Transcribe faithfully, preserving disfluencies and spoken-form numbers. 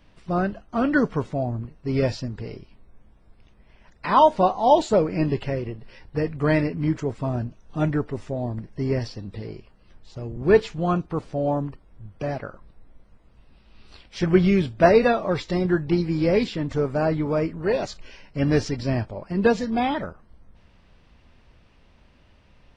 fund underperformed the S and P. Alpha also indicated that Granite Mutual Fund underperformed the S and P. So which one performed better? Should we use beta or standard deviation to evaluate risk in this example? And does it matter?